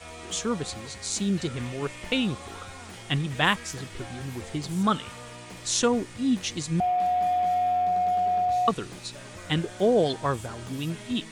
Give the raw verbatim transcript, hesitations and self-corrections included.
services seem to him worth paying for, and he backs his opinion with his money. So each is others, and all are valuing each.